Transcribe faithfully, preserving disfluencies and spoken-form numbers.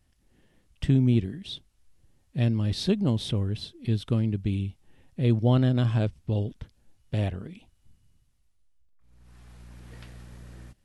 two meters. And my signal source is going to be a one and a half volt battery.